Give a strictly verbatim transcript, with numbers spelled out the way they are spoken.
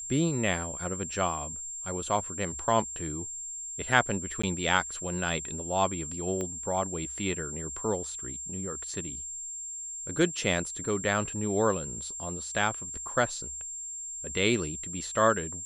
Being now out of a job, I was offered impromptu. It happened between the acts one night in the lobby of the old Broadway Theater near Pearl Street, New York City. A good chance to go down to New Orleans on the staff of the Crescent, a daily to be started